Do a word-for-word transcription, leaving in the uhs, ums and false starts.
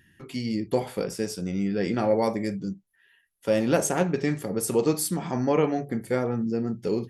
تركي تحفة أساسا، يعني لايقين على بعض جدا. فيعني لا، ساعات بتنفع، بس بطاطس محمرة ممكن فعلا زي ما انت قلت